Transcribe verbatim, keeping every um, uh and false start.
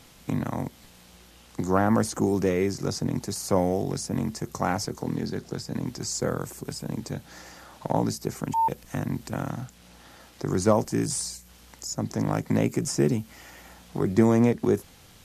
you know, grammar school days, listening to soul, listening to classical music, listening to surf, listening to all this different shit. And uh, the result is something like Naked City. We're doing it with